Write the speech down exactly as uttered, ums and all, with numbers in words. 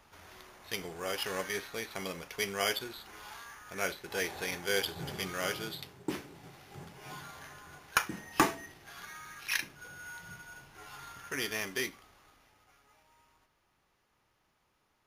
single rotor obviously, some of them are twin rotors. I notice the D C inverters are twin rotors. Pretty damn big.